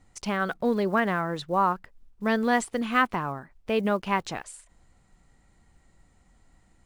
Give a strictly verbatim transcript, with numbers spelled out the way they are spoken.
town only one hour's walk. Run less than half hour. They'd no catch us.